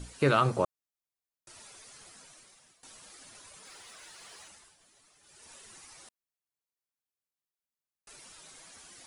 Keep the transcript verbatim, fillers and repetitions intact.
けどあんこは